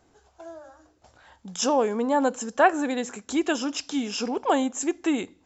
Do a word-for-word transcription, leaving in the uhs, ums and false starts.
джой у меня на цветах завелись какие то жучки жрут мои цветы